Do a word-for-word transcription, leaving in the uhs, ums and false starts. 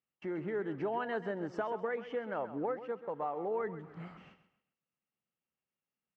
You're here to join us in the celebration of worship of our Lord